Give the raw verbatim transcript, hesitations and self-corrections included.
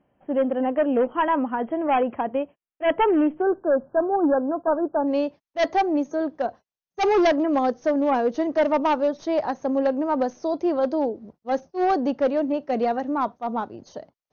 સુરેન્દ્રનગર લોહાણા મહાજનવાડી ખાતે પ્રથમ નિઃશુલ્ક સમૂહ યજ્ઞોપવિત અને પ્રથમ નિઃશુલ્ક સમૂહ લગ્ન મહોત્સવનું આયોજન કરવામાં આવ્યું છે। આ સમૂહ લગ્નમાં બસો થી વધુ વસ્તુઓ દીકરીઓને કરિયાવરમાં આપવામાં આવી છે।